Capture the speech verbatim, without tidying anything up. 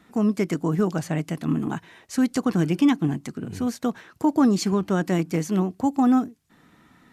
こう見ててこう評価されてたものがそういったことができなくなってくる、うん、そうすると個々に仕事を与えてその個々の